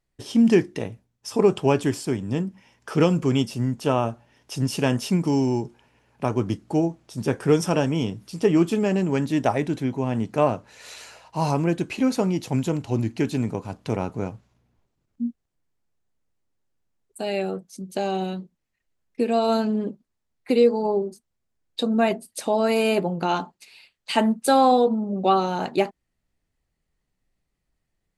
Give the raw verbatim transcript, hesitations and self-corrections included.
힘들 때 서로 도와줄 수 있는 그런 분이 진짜 진실한 친구라고 믿고 진짜 그런 사람이 진짜 요즘에는 왠지 나이도 들고 하니까 아, 아무래도 필요성이 점점 더 느껴지는 것 같더라고요. 맞아요. 진짜 그런, 그리고 정말 저의 뭔가 단점과